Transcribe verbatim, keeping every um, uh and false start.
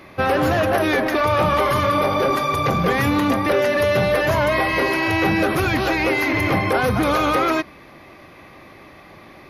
खुशी